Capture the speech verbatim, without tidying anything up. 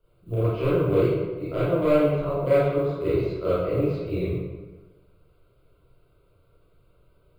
More generally, the underlying topological space of any scheme